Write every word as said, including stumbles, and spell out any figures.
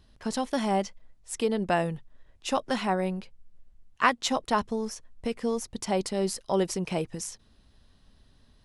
Cut off the head, skin and bone. Chop the herring. Add chopped apples, pickles, potatoes, olives and capers.